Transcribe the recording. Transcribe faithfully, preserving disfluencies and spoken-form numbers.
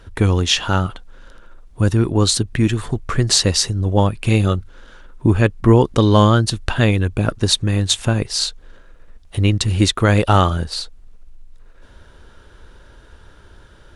girlish heart, whether it was the beautiful princess in the white gown who had brought the lines of pain about this man's face and into his grey eyes.